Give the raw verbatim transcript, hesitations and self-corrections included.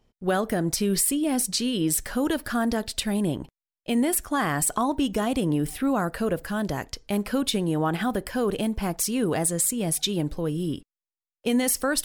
Welcome to C S G's Code of Conduct training. In this class, I'll be guiding you through our Code of Conduct and coaching you on how the code impacts you as a C S G employee. In this first